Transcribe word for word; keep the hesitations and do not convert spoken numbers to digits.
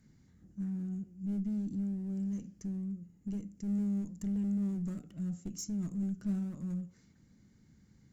Uh, maybe you would like to get to know, to learn more about uh, fixing your own car, or